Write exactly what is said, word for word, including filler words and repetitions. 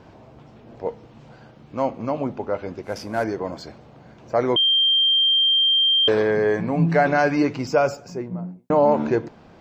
po, no, no muy poca gente, casi nadie conoce. Es algo que eh, nunca nadie quizás se imaginó que